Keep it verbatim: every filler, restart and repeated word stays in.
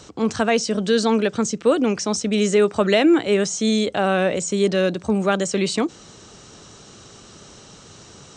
On travaille sur deux angles principaux, donc sensibiliser aux problèmes et aussi euh, essayer de, de promouvoir des solutions.